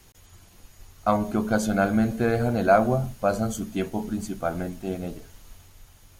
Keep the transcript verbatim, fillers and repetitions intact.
Aunque ocasionalmente dejan el agua, pasan su tiempo principalmente en ella.